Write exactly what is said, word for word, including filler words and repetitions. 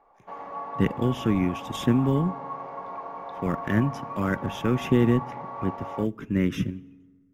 They also use the symbol for and are associated with the folk nation.